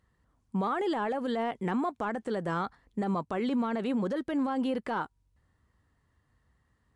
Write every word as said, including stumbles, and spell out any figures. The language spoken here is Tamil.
மாநில அளவுல நம்ம பாடத்துல தான் நம்ம பள்ளி மாணவி முதல் பெண் வாங்கியிருக்கா.